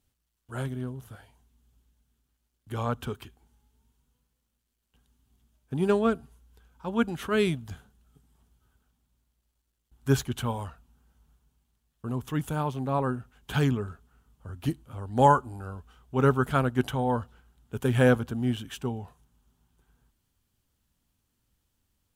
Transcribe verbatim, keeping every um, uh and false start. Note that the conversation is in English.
raggedy old thing. God took it. And you know what? I wouldn't trade this guitar for no three thousand dollar Taylor or, or Martin or whatever kind of guitar that they have at the music store.